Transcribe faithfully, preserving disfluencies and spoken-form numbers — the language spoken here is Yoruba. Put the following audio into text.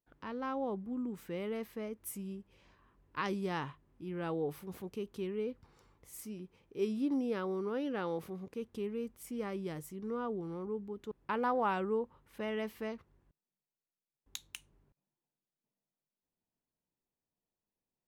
aláwọ̀ búlúù fẹ́ẹ́rẹ́fẹ́ tí a ya ìràwọ̀ funfun kékeré sí. Èyí ni àwòrán ìràwọ̀ funfun kékeré tí a yà sínú àwòrán róbótò aláwọ̀ aró fẹ́ẹ́rẹ́fẹ́.